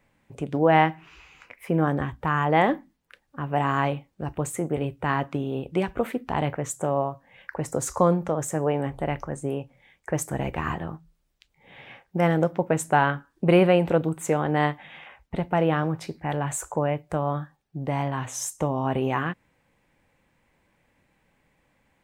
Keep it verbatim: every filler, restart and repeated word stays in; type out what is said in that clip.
ventidue fino a Natale avrai la possibilità di, di approfittare questo, questo sconto, se vuoi mettere così, questo regalo. Bene, dopo questa breve introduzione, prepariamoci per l'ascolto della storia.